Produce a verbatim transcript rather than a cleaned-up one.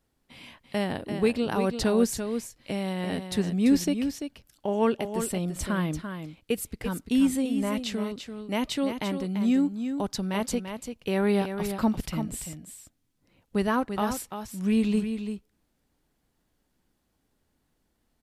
uh, uh, wiggle our wiggle toes, our toes uh, uh, to the music, to the music all, all at the same, at the time. same time. It's become, it's become easy, easy natural, natural, natural, natural, and a new, and a new automatic, automatic area, area of, competence. of competence. Without, Without us, us really, really